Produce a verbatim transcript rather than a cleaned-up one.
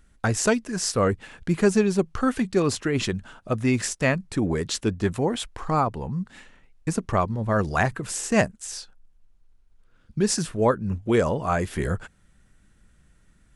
I cite this story because it is a perfect illustration of the extent to which the divorce problem is a problem of our lack of sense. Missus Wharton will, I fear,